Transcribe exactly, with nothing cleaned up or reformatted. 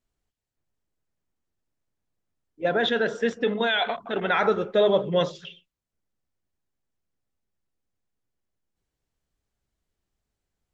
يا باشا ده السيستم وقع اكتر من عدد الطلبه في مصر.